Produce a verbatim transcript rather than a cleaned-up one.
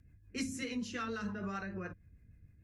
इससे इंशाअल्लाह तबारक व